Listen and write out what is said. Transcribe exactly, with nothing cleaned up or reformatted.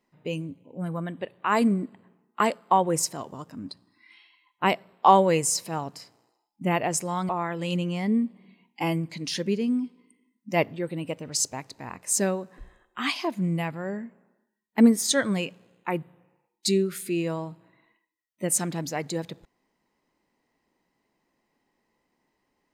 being the only woman, but I, I always felt welcomed. I always felt that as long as you are leaning in and contributing, that you're going to get the respect back. So I have never, I mean, certainly I do feel that sometimes I do have to